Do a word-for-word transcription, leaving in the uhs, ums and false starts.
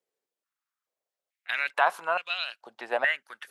انا انت عارف ان انا بقى كنت زمان كنت